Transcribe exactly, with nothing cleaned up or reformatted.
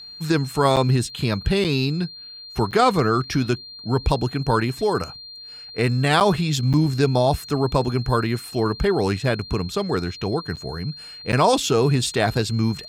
them from his campaign for governor to the Republican Party of Florida. And now he's moved them off the Republican Party of Florida payroll. He's had to put them somewhere. They're still working for him. And also his staff has moved